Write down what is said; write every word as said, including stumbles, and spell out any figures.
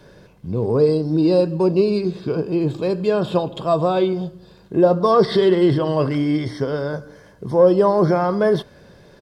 Noémie est boniche et fait bien son travail, là-bas chez les gens riches, voyons jamais